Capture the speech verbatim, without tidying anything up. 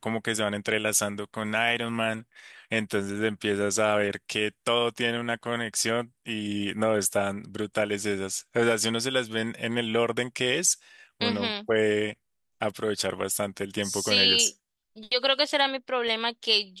como que se van entrelazando con Iron Man, entonces empiezas a ver que todo tiene una conexión y no, están brutales esas. O sea, si uno se las ven en el orden que es, uno Ujú. puede aprovechar bastante el tiempo con ellos. Sí, yo creo que ese era mi problema, que